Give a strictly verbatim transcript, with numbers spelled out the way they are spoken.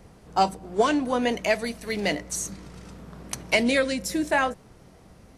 of one woman every three minutes, and nearly two thousand